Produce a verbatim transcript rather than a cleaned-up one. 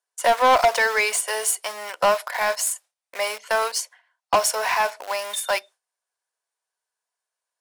Several other races in Lovecraft's mythos also have wings like